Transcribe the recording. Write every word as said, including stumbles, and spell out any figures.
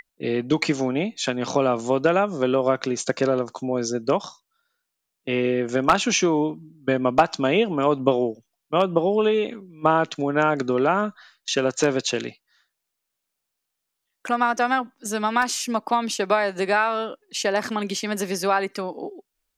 דו-כיווני, שאני יכול לעבוד עליו, ולא רק להסתכל עליו כמו איזה דוח, ומשהו שהוא במבט מהיר מאוד ברור. מאוד ברור לי מה התמונה הגדולה של הצוות שלי. כלומר, אתה אומר, זה ממש מקום שבו האתגר של איך מנגישים את זה ויזואלית, הוא,